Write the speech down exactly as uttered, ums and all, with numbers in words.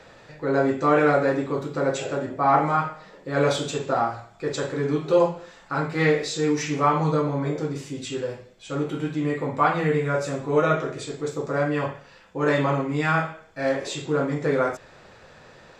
Quella vittoria la dedico a tutta la città di Parma e alla società che ci ha creduto anche se uscivamo da un momento difficile. Saluto tutti i miei compagni e li ringrazio ancora, perché se questo premio ora è in mano mia è sicuramente grazie.